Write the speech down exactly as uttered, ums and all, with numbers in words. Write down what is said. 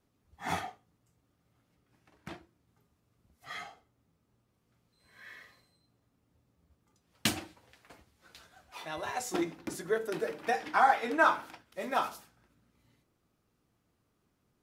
Now, lastly, it's the grip of the that, all right, enough, enough.